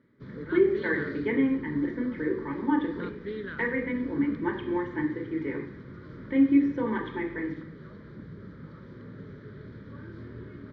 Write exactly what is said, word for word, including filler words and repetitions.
Please start at the beginning and listen through chronologically. Everything will make much more sense if you do. Thank you so much, my friends.